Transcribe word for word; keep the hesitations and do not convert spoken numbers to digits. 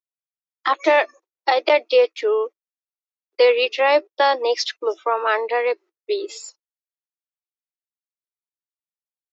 After either day two, they retrieve the next clue from under a bridge.